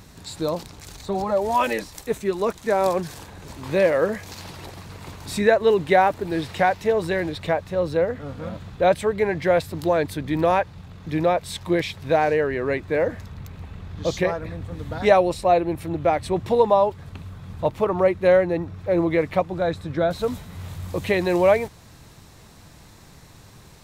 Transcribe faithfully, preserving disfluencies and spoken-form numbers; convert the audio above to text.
still. So what I want is, if you look down there, see that little gap, and there's cattails there and there's cattails there? Uh-huh. That's where we're gonna dress the blind. So do not, do not squish that area right there. Just okay. Slide them in from the back? Yeah, we'll slide them in from the back. So we'll pull them out. I'll put them right there, and then and we'll get a couple guys to dress them. Okay, and then what I can...